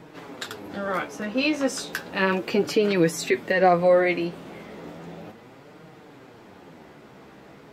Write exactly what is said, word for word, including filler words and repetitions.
Alright, so here's a um, continuous strip that I've already